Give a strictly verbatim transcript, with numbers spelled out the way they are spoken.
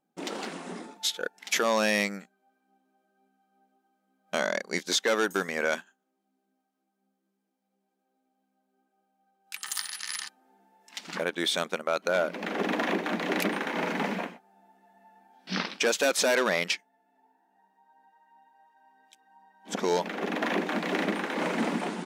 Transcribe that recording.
Start patrolling. Alright, we've discovered Bermuda. Gotta do something about that. Just outside of range. It's cool.